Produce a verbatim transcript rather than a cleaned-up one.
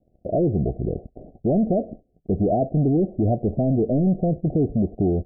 eligible for this. One catch, if you opt into this, you have to find your own transportation to school